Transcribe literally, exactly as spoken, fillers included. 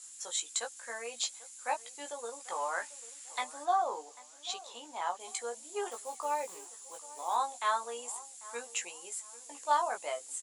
So she took courage, crept through the little door, and lo! She came out into a beautiful garden with long alleys, fruit trees, and flower beds.